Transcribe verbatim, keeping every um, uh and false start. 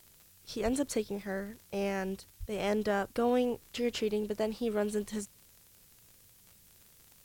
he ends up taking her, and they end up going trick-or-treating, but then he runs into his